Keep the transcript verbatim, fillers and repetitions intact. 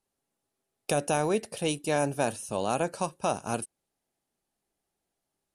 Gadawyd creigiau anferthol ar y copa ar ddiwedd y cyfnod.